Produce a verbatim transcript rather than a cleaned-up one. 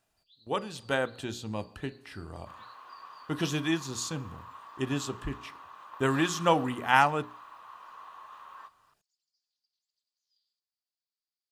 What is baptism a picture of? Because it is a symbol. It is a picture. There is no reality.